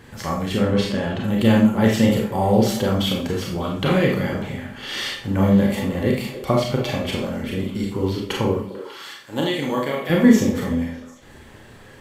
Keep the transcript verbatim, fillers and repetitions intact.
as long as you understand. And again, I think it all stems from this one diagram here, and knowing that kinetic plus potential energy equals the total. And then you can work out everything from there.